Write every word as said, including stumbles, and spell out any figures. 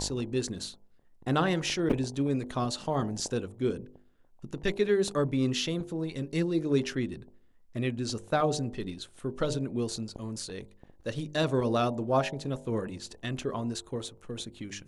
silly business, and I am sure it is doing the cause harm instead of good. But the picketers are being shamefully and illegally treated, and it is a thousand pities, for President Wilson's own sake, that he ever allowed the Washington authorities to enter on this course of persecution.